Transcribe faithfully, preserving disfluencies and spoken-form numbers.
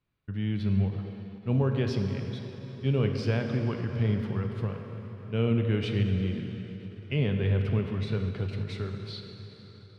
reviews, and more. No more guessing games. You'll know exactly what you're paying for up front. No negotiating needed. And they have twenty-four seven customer service.